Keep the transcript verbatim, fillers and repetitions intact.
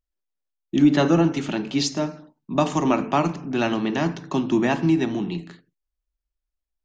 Lluitador antifranquista, va formar part de l'anomenat Contuberni de Munic.